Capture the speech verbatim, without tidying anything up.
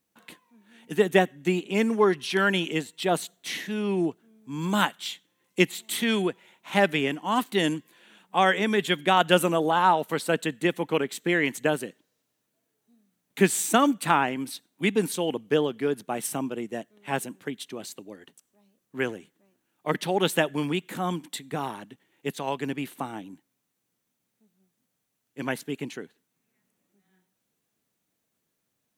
that, that the inward journey is just too much. It's too heavy. And often our image of God doesn't allow for such a difficult experience, does it? Because sometimes we've been sold a bill of goods by somebody that hasn't preached to us the word, really. Or told us that when we come to God, it's all going to be fine. Am I speaking truth?